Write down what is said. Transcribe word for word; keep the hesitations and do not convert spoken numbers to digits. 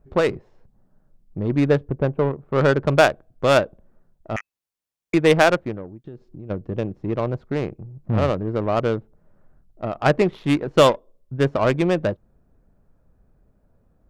place. Maybe there's potential for her to come back, but uh, maybe they had a funeral. We just, you know, didn't see it on the screen. Hmm. I don't know. There's a lot of. Uh, I think she. So this argument that